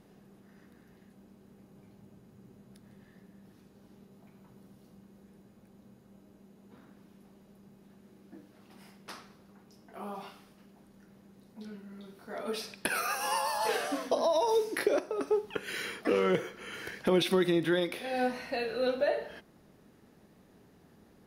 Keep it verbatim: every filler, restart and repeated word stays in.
Oh, gross. Oh, God. All right. How much more can you drink? Uh, a little bit.